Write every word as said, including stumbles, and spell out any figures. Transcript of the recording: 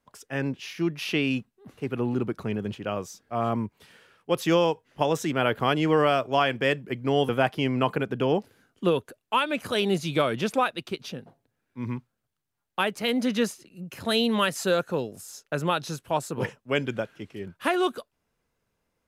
and should she keep it a little bit cleaner than she does? Um, what's your policy, Matt Okine? You were uh, lie in bed, ignore the vacuum knocking at the door? Look, I'm a clean as you go, just like the kitchen. Mm-hmm. I tend to just clean my circles as much as possible. When did that kick in? Hey, look,